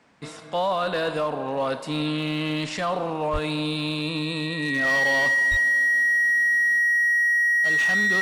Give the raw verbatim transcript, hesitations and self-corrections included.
مثقال ذرة شرا يره. الحمد